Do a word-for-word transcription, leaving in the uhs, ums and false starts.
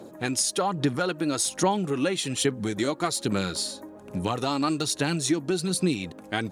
and start developing a strong relationship with your customers. Vardhan understands your business need and